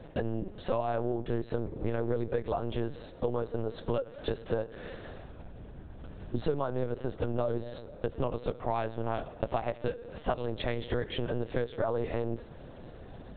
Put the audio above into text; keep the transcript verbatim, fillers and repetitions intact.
and so I will do some, you know, really big lunges, almost in the split, just to, so my nervous system knows it's not a surprise when I, if I have to suddenly change direction in the first rally, and